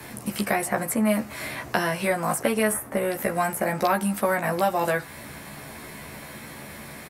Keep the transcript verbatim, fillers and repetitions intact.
If you guys haven't seen it, uh, here in Las Vegas, they're the ones that I'm blogging for, and I love all their